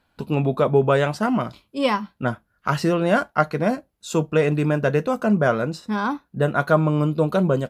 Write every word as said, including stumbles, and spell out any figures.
untuk membuka boba yang sama. Iya. Nah, hasilnya akhirnya supply and demand tadi itu akan balance, huh? dan akan menguntungkan banyak